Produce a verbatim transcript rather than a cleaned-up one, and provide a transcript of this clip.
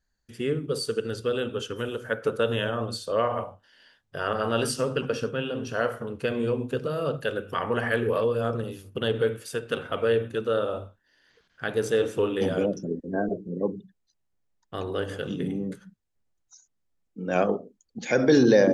كتير، بس بالنسبة لي البشاميل في حتة تانية يعني الصراحة. يعني أنا لسه واكل بشاميل مش عارف من كام يوم كده، كانت معمولة حلوة أوي يعني، ربنا يبارك في ست الحبايب كده، حاجة زي الفل ربنا يعني. يخليها لك يا رب. الله مم. يخليك. نعم. بتحب ال-